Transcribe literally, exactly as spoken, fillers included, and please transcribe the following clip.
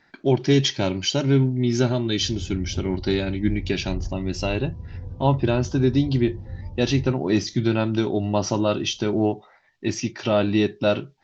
ortaya çıkarmışlar ve bu mizah anlayışını sürmüşler ortaya, yani günlük yaşantıdan vesaire. Ama Prens'te dediğin gibi gerçekten o eski dönemde o masalar, işte o eski kraliyetler,